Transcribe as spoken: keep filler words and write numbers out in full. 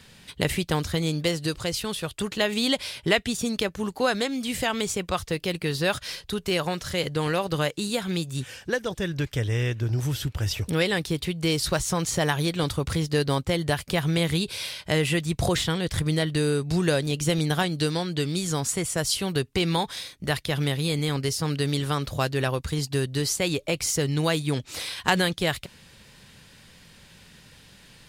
La fuite a entraîné une baisse de pression sur toute la ville. La piscine Capulco a même dû fermer ses portes quelques heures. Tout est rentré dans l'ordre hier midi. La dentelle de Calais, de nouveau sous pression. Oui, l'inquiétude des soixante salariés de l'entreprise de dentelle d'Arquer-Mairie. Euh, jeudi prochain, le tribunal de Boulogne examinera une demande de mise en cessation de paiement. D'Arquer-Mairie est né en décembre deux mille vingt-trois de la reprise de Deseille ex-Noyon. À Dunkerque,